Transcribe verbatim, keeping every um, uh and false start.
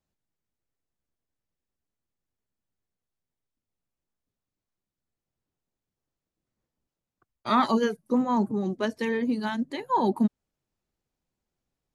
Ah, o sea, ¿es como, como un pastel gigante o como...